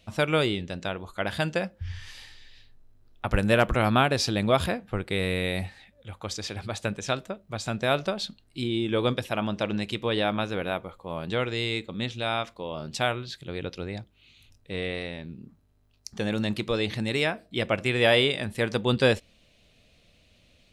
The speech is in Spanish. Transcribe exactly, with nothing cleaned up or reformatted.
hacerlo e intentar buscar a gente. Aprender a programar ese lenguaje porque los costes eran bastante altos, bastante altos. Y luego empezar a montar un equipo ya más de verdad, pues con Jordi, con Mislav, con Charles, que lo vi el otro día. Eh, tener un equipo de ingeniería y a partir de ahí, en cierto punto, decir